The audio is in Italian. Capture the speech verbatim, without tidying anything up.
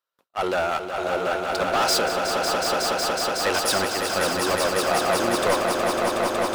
al basso e l'azione che il musolo aveva avuto